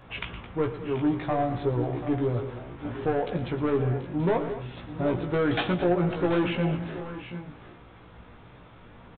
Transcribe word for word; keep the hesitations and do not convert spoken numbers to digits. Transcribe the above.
with your Recon, so it will give you a, a full integrated look. Uh, it's a very simple installation.